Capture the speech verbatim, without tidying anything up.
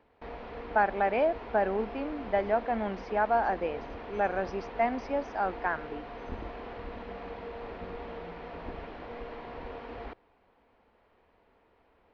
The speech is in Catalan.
Parlaré, per últim, d'allò que anunciava adés: les resistències al canvi.